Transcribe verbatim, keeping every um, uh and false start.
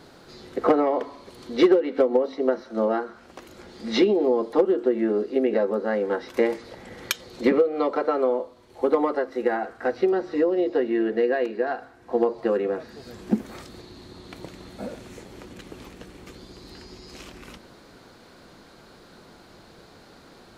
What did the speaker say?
この地鶏と申しますのは陣を取るという意味がございまして、自分の方の子供たちが勝ちますようにという願いがこもっております。